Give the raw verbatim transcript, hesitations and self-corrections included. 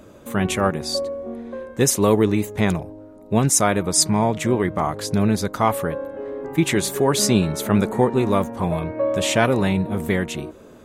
French artist. This low-relief panel, one side of a small jewelry box known as a coffret, features four scenes from the courtly love poem, The Chatelaine of Vergy.